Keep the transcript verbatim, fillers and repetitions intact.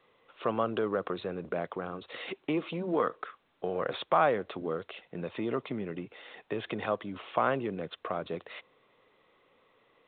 from underrepresented backgrounds. If you work or aspire to work in the theater community, this can help you find your next project